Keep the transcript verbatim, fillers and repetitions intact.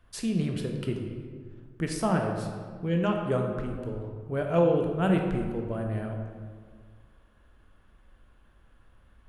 Sini said Kitty. Besides, we're not young people. We're old, married people by now.